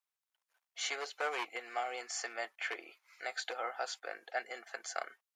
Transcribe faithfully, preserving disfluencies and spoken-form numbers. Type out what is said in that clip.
She was buried in Marian Cemetery next to her husband and infant son.